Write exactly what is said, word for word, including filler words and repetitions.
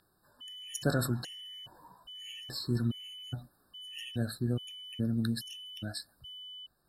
Este resultado es decir, ha sido primer ministro de Malasia.